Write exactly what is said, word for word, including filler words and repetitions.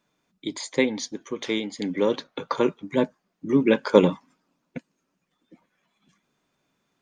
It stains the proteins in blood a blue-black color.